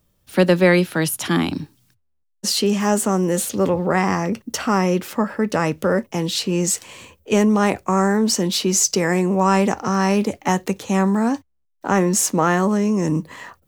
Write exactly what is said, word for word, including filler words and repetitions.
for the very first time. She has on this little rag tied for her diaper, and she's in my arms, and she's staring wide-eyed at the camera. I'm smiling, and